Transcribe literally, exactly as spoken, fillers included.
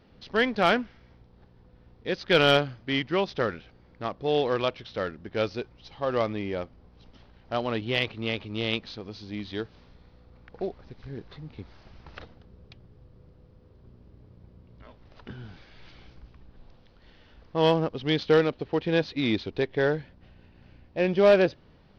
springtime, it's gonna be drill started, not pull or electric started, because it's harder on the, uh, I don't want to yank and yank and yank, so this is easier. Oh, I think I heard it tinking. Oh. Oh, that was me starting up the fourteen S E, so take care and enjoy this